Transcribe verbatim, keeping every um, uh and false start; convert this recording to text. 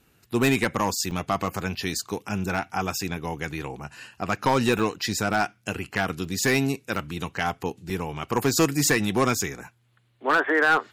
Domenica prossima Papa Francesco andrà alla sinagoga di Roma. Ad accoglierlo ci sarà Riccardo Di Segni, rabbino capo di Roma. Professor Di Segni, buonasera. Buonasera.